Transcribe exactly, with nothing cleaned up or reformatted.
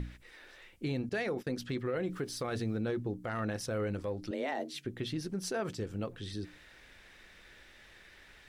Ian Dale thinks people are only criticising the noble Baroness Owen of Old Liege because she's a Conservative and not because she's